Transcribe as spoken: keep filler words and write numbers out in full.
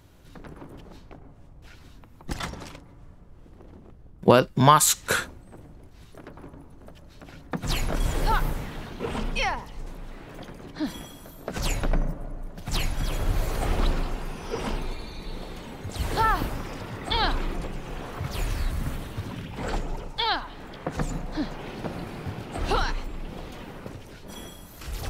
What mask?